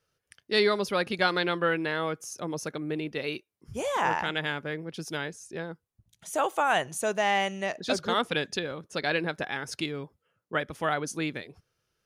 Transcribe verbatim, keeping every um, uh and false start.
Yeah, you almost were like, he got my number, and now it's almost like a mini date. Yeah. We're kind of having, which is nice. Yeah. So fun. So then... It's just group- confident, too. It's like, I didn't have to ask you right before I was leaving.